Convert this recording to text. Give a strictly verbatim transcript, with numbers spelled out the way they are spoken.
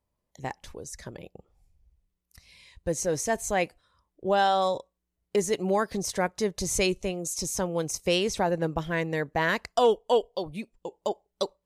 that was coming. But so Seth's like, well, is it more constructive to say things to someone's face rather than behind their back? Oh, oh, oh, you, oh, oh, oh,